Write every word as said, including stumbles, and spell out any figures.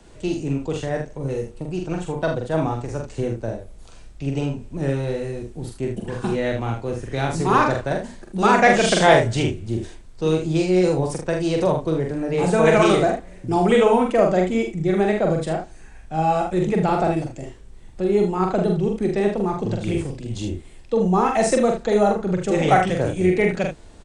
कि इनको शायद, क्योंकि इतना छोटा बच्चा माँ के साथ खेलता है, टीदिंग उसकी होती है, माँ को प्यार से वो करता है, माँ अटैक करता है। जी जी, तो ये हो सकता है कि ये तो आपको वेटरनरी एक्सपर्ट ही है। नॉर्मली लोगों में क्या होता है कि डेढ़ महीने का बच्चा इनके दांत आने लगते हैं, तो ये माँ का जब दूध पीते हैं तो माँ को तकलीफ होती है। जी, तो माँ ऐसे कई बार बच्चों को काट लेती है, इरिटेट कर